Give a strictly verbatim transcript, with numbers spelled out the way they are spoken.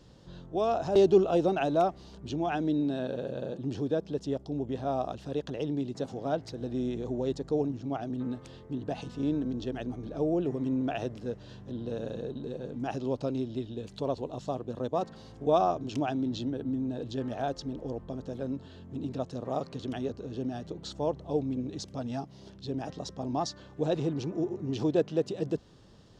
وهذا يدل أيضا على مجموعة من المجهودات التي يقوم بها الفريق العلمي لتافوغالت، الذي هو يتكون من مجموعة من من الباحثين من جامعة محمد الأول ومن معهد المعهد الوطني للتراث والآثار بالرباط، ومجموعة من من الجامعات من أوروبا، مثلا من إنجلترا كجمعية جامعة أكسفورد، أو من إسبانيا جامعة لاس بالماس. وهذه المجهودات التي أدت